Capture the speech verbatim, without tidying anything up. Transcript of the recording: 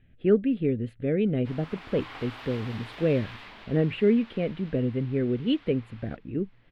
He'll be here this very night about the plates they spilled in the square, and I'm sure you can't do better than hear what he thinks about you.